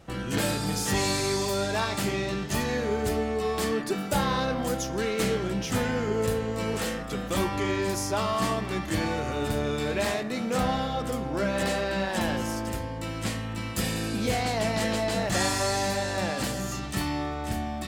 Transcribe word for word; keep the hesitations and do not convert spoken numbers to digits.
Let me see what I can do to find what's real and true, to focus on the good and ignore the rest. Yeah.